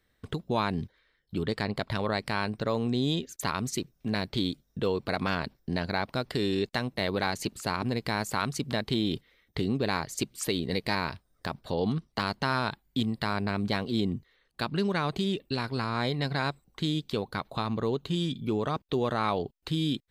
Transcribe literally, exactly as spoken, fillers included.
ทุกวันอยู่ด้วยกันกับทางรายการตรงนี้สามสิบนาทีโดยประมาณนะครับก็คือตั้งแต่เวลา สิบสามนาฬิกาสามสิบนาทีถึงเวลา สิบสี่นาฬิกากับผมตาต้าอินตานามยางอินกับเรื่องราวที่หลากหลายนะครับที่เกี่ยวกับความรู้ที่อยู่รอบตัวเราที่